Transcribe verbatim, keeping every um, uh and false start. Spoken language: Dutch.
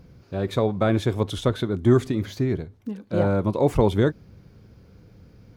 Ja, ik zou bijna zeggen wat we straks durf te investeren. Ja. Uh, want overal is werk.